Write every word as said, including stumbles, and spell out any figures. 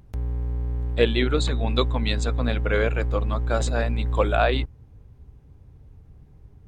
El libro segundo comienza con el breve retorno a casa de Nikolái.